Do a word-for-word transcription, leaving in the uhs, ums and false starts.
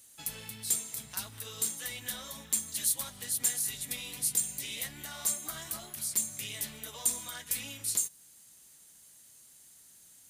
How could they know just what this message means? The end of my hopes, the end of all my dreams.